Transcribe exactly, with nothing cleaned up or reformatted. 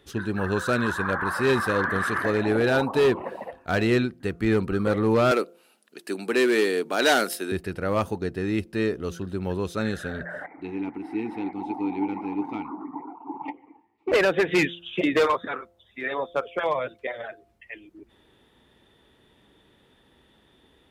Los últimos dos años en la presidencia del Consejo Deliberante. Ariel, te pido en primer lugar este un breve balance de este trabajo que te diste los últimos dos años en, desde la presidencia del Consejo Deliberante de Luján. Sí, no sé si, si debo ser si debo ser yo el que haga el,